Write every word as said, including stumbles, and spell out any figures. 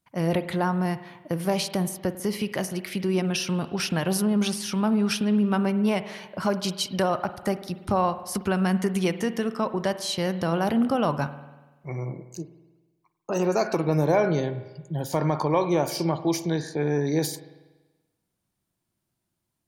reklamy, weź ten specyfik, a zlikwidujemy szumy uszne. Rozumiem, że z szumami usznymi mamy nie chodzić do apteki po suplementy diety, tylko udać się do laryngologa. Pani redaktor, generalnie farmakologia w szumach usznych jest